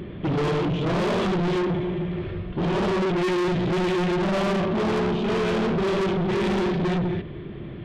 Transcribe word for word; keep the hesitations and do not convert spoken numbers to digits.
Твори, Твори,